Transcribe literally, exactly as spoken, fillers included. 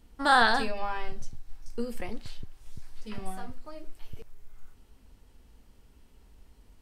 Ma. Do you want... Ooh, French? Do you At want... some point,